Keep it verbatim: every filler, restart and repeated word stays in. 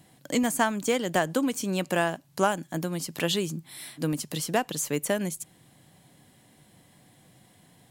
И на самом деле, да, думайте не про план, а думайте про жизнь. Думайте про себя, про свои ценности.